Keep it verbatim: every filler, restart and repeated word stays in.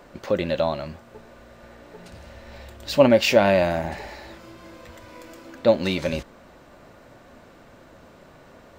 and putting it on him. Just want to make sure I uh, don't leave any